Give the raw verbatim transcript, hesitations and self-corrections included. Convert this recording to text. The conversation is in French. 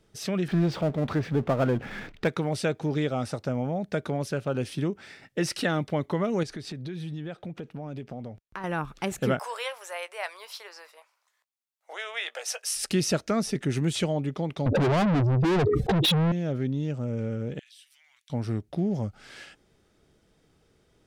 Si on les faisait se rencontrer, c'est le parallèle. Tu as commencé à courir à un certain moment, tu as commencé à faire de la philo. Est-ce qu'il y a un point commun ou est-ce que c'est deux univers complètement indépendants ? Alors, est-ce que eh ben... courir vous a aidé à mieux philosopher ? Oui, oui. Ben ça, ce qui est certain, c'est que je me suis rendu compte qu'en courant, mes idées continuaient à venir. Euh, et souvent, quand je cours,